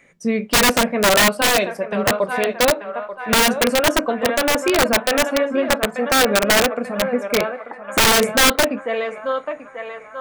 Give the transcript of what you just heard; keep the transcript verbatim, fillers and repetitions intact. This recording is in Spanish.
si quieres ser generosa, el setenta por ciento, las personas se comportan así, o sea, apenas hay un treinta por ciento de verdad de personajes que se les nota que se les nota que se les nota